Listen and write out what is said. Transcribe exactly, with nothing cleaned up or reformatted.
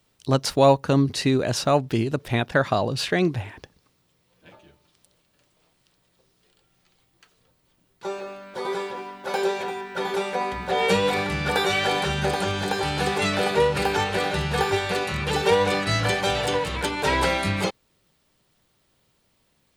Let's welcome to S L B the Panther Hollow String Band.